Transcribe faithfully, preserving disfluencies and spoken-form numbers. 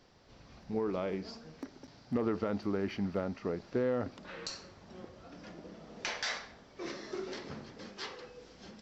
More lies. Another ventilation vent right there.